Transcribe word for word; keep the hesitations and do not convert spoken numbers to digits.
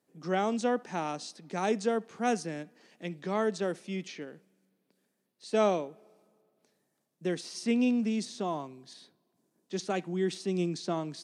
grounds our past, guides our present, and guards our future. So, they're singing these songs, just like we're singing songs